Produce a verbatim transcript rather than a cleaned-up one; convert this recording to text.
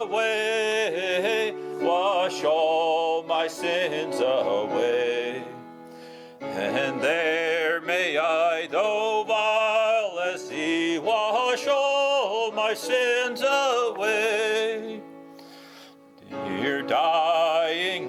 away, wash all my sins away. And there may I, though vile as he, wash all my sins away. Dear dying